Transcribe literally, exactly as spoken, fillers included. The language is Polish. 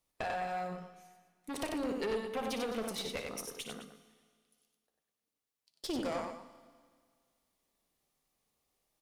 no, w takim prawdziwym procesie diagnostycznym. Kingo,